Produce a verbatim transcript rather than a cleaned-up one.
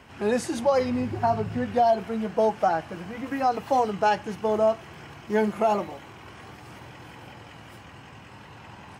And this is why you need to have a good guy to bring your boat back. Because if you can be on the phone and back this boat up, you're incredible.